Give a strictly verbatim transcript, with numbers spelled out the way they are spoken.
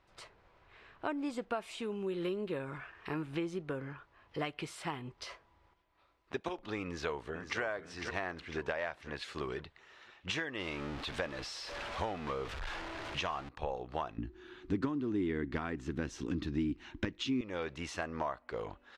Only the perfume will linger, invisible, like a scent. The Pope leans over, drags his hand through the diaphanous fluid, journeying to Venice, home of John Paul the First. The gondolier guides the vessel into the Bacino di San Marco,